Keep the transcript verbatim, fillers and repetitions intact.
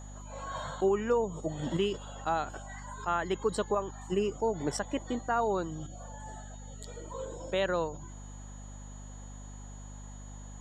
ulo ug li uh, uh, likod sa kuwang liog, nagsakit din taon. Pero